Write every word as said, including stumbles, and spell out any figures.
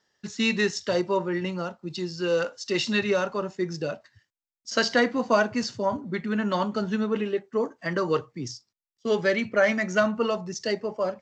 see this type of welding arc, which is a stationary arc or a fixed arc. Such type of arc is formed between a non-consumable electrode and a workpiece. So a very prime example of this type of arc